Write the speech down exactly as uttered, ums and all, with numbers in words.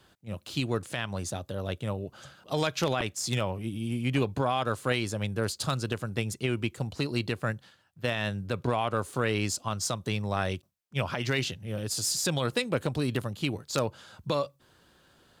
you know, keyword families out there, like, you know, electrolytes, you know, you, you do a broader phrase. I mean, there's tons of different things. It would be completely different than the broader phrase on something like, you know, hydration. You know, it's a similar thing, but completely different keyword. So, but